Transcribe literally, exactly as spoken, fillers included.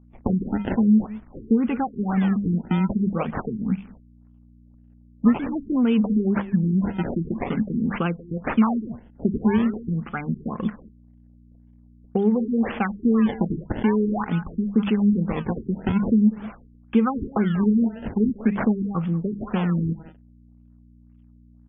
injections through the gut lining and into the bloodstream. This can lead to those immune-specific symptoms like eczema, fatigue, and brain fog. All of these factors, the bacteria and pathogens of our digestive system, give us a really clear picture of what's going on.